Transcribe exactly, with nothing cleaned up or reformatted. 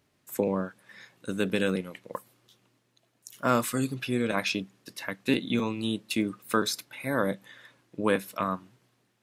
for the Bitolino board. Uh, for the computer to actually detect it, you'll need to first pair it with um,